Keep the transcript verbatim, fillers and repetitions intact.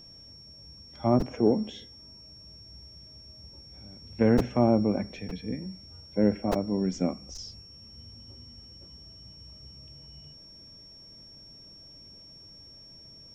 hard thought, uh, verifiable activity, verifiable results.